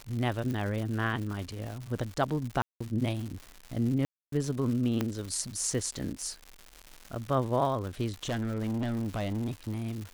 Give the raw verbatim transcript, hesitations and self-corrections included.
Never marry a man, my dear, with a double-barreled name and no visible means of subsistence. Above all, if he's generally known by a nickname.